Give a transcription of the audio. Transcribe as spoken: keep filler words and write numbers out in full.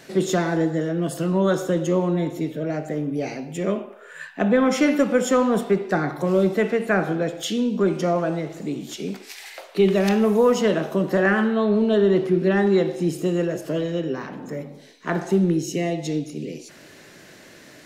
speciale della nostra nuova stagione intitolata In Viaggio. Abbiamo scelto perciò uno spettacolo interpretato da cinque giovani attrici che daranno voce e racconteranno una delle più grandi artiste della storia dell'arte, Artemisia Gentileschi.